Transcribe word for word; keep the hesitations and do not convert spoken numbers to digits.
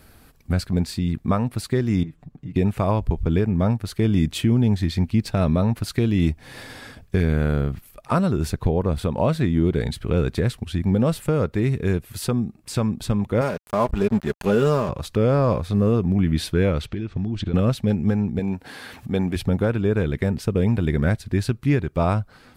hvad skal man sige, mange forskellige, igen farver på paletten, mange forskellige tunings i sin guitar, mange forskellige øh, anderledes akkorder, som også i øvrigt er inspireret af jazzmusikken, men også før det, øh, som, som, som gør, at farvepaletten bliver bredere og større og sådan noget, muligvis sværere at spille for musikerne også, men, men, men, men hvis man gør det let og elegant, så er der ingen, der lægger mærke til det, så bliver det bare